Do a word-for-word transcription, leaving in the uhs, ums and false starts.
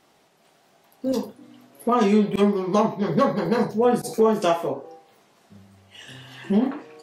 No. Why are you doing? What is, what is that for? Hmm?